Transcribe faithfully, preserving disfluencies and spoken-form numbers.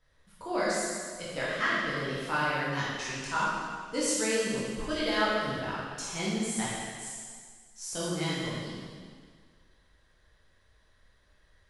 Of course, if there had been any fire in that treetop, this ray would put it out in about ten seconds. So Nan believed.